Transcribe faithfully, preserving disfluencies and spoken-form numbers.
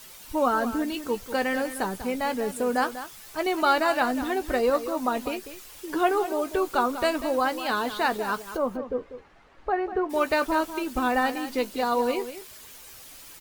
હું આધુનિક ઉપકરણો સાથેના રસોડા અને મારા રાંધણ પ્રયોગો માટે ઘણું મોટું કાઉન્ટર હોવાની આશા રાખતો હતો, પરંતુ મોટાભાગની ભાડાની જગ્યાઓએ